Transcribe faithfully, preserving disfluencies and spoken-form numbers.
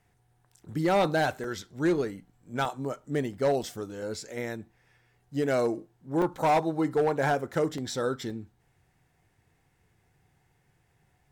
beyond that, there's really not m- many goals for this. And, you know, we're probably going to have a coaching search, and